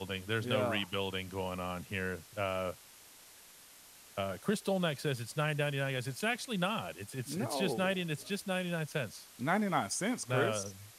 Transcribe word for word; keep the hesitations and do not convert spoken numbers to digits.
There's no yeah. rebuilding going on here. Uh, uh, Chris Dolnack says it's nine ninety-nine, guys. It's actually not. It's it's no. it's just ninety. It's just ninety-nine cents. ninety-nine cents, Chris. Uh,